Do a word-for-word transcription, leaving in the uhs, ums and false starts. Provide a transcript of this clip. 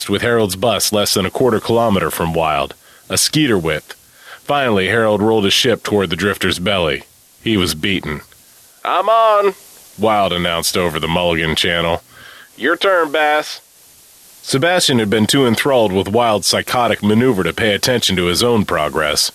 with Harold's bus less than a quarter kilometer from Wild, a skeeter width. Finally, Harold rolled his ship toward the drifter's belly. He was beaten. "I'm on," Wild announced over the Mulligan channel. "Your turn, Bass." Sebastian had been too enthralled with Wild's psychotic maneuver to pay attention to his own progress.